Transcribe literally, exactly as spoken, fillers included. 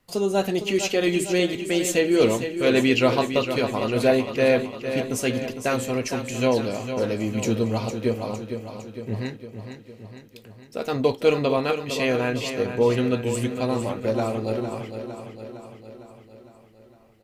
Haftada zaten iki üç kere yüzmeye gitmeyi seviyorum. Böyle bir rahatlatıyor falan. Özellikle fitness'a gittikten sonra çok güzel oluyor. Böyle bir vücudum rahatlıyor falan. Hı-hı. Zaten doktorum da bana bir şey önermişti. Boynumda düzlük falan var, bel ağrılarım var.